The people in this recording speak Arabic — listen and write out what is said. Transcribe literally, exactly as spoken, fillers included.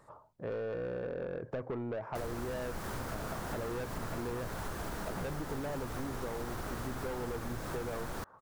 آه، تاكل حلويات حلويات محليه. الحاجات دي كلها لذيذه وبتديك جو لذيذ كده